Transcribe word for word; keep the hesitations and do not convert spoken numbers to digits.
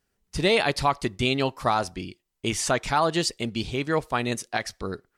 Today, I talked to Daniel Crosby, a psychologist and behavioral finance expert